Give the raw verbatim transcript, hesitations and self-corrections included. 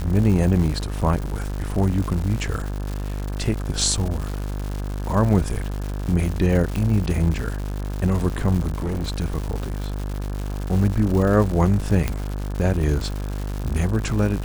many enemies to fight with before you can reach her. Take this sword. Armed with it, you may dare any danger and overcome the greatest difficulties. Only beware of one thing, that is, never to let it